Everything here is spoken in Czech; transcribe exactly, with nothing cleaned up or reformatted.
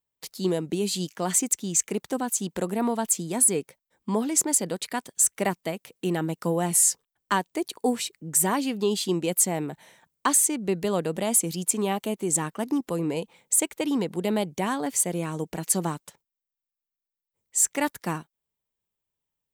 tím běží klasický skriptovací programovací jazyk, mohli jsme se dočkat zkratek i na macOS. A teď už k záživnějším věcem. Asi by bylo dobré si říci nějaké ty základní pojmy, se kterými budeme dále v seriálu pracovat. Zkratka.